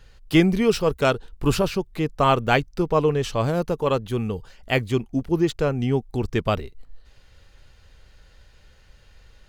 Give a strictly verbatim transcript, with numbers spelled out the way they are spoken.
কেন্দ্রীয় সরকার প্রশাসককে তাঁর দায়িত্ব পালনে সহায়তা করার জন্য একজন উপদেষ্টা নিয়োগ করতে পারে।